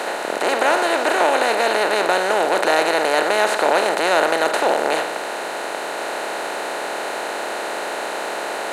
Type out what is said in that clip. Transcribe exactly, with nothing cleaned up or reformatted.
Ibland är det bra att lägga ribban något lägre ner, men jag ska inte göra mina tvång.